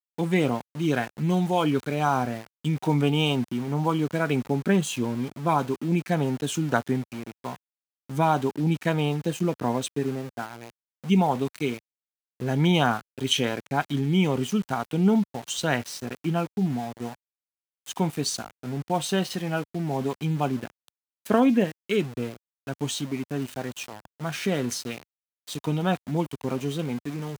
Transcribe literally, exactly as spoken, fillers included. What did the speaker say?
ovvero dire non voglio creare inconvenienti, non voglio creare incomprensioni, vado unicamente sul dato empirico, vado unicamente sulla prova sperimentale, di modo che la mia ricerca, il mio risultato non possa essere in alcun modo sconfessato, non possa essere in alcun modo invalidato. Freud ebbe la possibilità di fare ciò, ma scelse, secondo me molto coraggiosamente, di non